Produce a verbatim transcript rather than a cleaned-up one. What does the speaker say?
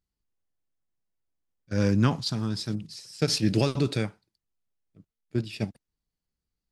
Euh, non, ça, ça, ça, c'est les droits d'auteur. Un peu différent.